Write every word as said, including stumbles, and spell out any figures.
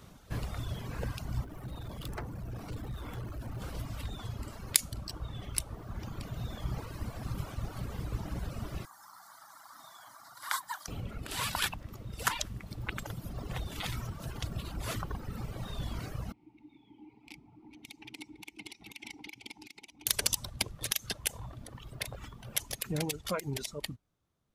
Yeah, I'm going to tighten this up a bit.